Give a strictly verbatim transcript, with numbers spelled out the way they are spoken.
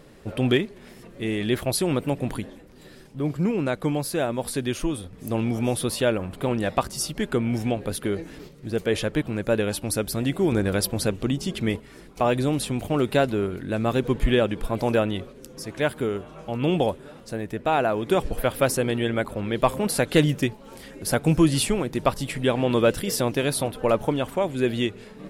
ont tombé et les Français ont maintenant compris. Donc nous, on a commencé à amorcer des choses dans le mouvement social. En tout cas, on y a participé comme mouvement parce que il nous a pas échappé qu'on n'est pas des responsables syndicaux, on est des responsables politiques. Mais par exemple, si on prend le cas de la marée populaire du printemps dernier, c'est clair qu'en nombre, ça n'était pas à la hauteur pour faire face à Emmanuel Macron. Mais par contre, sa qualité, sa composition était particulièrement novatrice et intéressante. Pour la première fois, vous aviez